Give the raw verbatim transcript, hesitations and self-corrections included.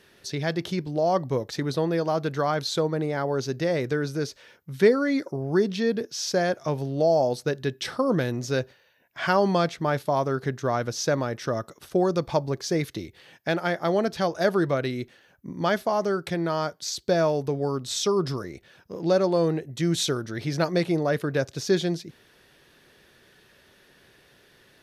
So he had to keep logbooks. He was only allowed to drive so many hours a day. There's this very rigid set of laws that determines uh, how much my father could drive a semi-truck for the public safety. And I, I want to tell everybody, my father cannot spell the word surgery, let alone do surgery. He's not making life or death decisions.